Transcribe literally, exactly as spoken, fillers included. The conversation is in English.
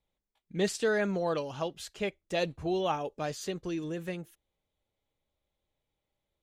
Mister Immortal helps kick Deadpool out by simply living